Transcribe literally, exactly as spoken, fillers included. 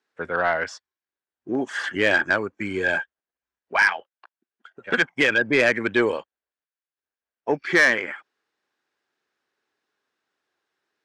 for their eyes. Oof, yeah, that would be, uh, wow. Yeah, yeah that'd be a heck of a duo. Okay.